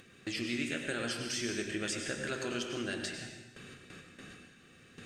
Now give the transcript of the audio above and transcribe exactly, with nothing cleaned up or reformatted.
jurídica per a l'assumpció de privacitat de la correspondència.